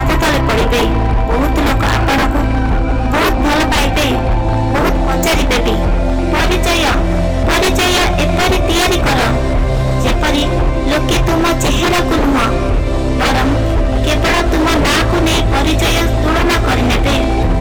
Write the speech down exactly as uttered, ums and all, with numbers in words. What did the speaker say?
ପାଦ ତଳେ ପଡ଼ିବେ। ବହୁତ ଲୋକ ଆପଣଙ୍କୁ ବହୁତ ଭଲ ପାଇବେ, ବହୁତ ପଚାରିବେ ବି। ପରିଚୟ ପରିଚୟ ଏପରି ତିଆରି କର ଯେପରି ଲୋକେ ତୁମ ଚେହେରାକୁ ନୁହଁ ବରଂ କେବଳ ତୁମ ନାଁକୁ ନେଇ ପରିଚୟ ତୁଳନା କରିନେବେ।